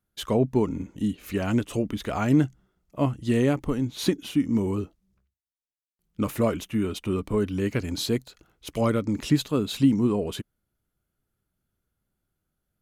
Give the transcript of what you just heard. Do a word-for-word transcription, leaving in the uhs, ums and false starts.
skovbunden i fjerne tropiske egne og jager på en sindssyg måde. Når fløjlsdyret støder på et lækkert insekt, sprøjter den klistrede slim ud over sit